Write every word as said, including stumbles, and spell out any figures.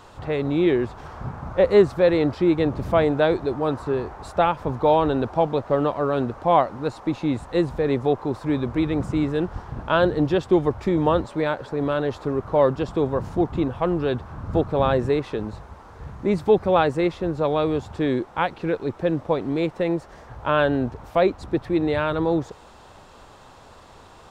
ten years, it is very intriguing to find out that once the staff have gone and the public are not around the park, this species is very vocal through the breeding season. And in just over two months, we actually managed to record just over fourteen hundred vocalizations. These vocalizations allow us to accurately pinpoint matings and fights between the animals.